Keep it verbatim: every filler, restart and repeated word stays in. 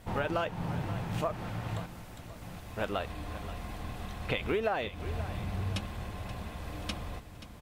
Red light. Fuck. Red light. Okay, green light.